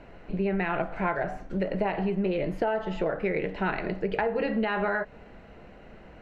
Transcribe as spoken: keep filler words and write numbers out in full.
the amount of progress th- that he's made in such a short period of time. It's like I would have never